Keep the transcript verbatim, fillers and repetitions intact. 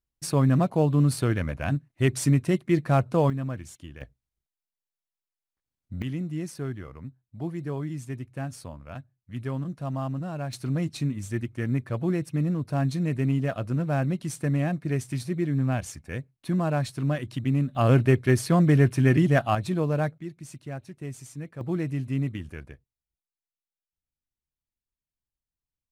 oynamak olduğunu söylemeden, hepsini tek bir kartta oynama riskiyle. Bilin diye söylüyorum, bu videoyu izledikten sonra, videonun tamamını araştırma için izlediklerini kabul etmenin utancı nedeniyle adını vermek istemeyen prestijli bir üniversite, tüm araştırma ekibinin ağır depresyon belirtileriyle acil olarak bir psikiyatri tesisine kabul edildiğini bildirdi.